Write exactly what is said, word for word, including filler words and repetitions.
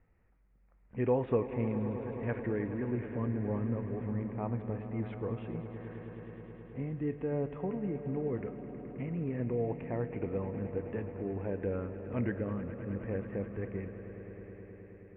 It also came after a really fun run of Wolverine comics by Steve Scroce, and it uh, totally ignored any and all character development that Deadpool had uh, undergone in the past half decade.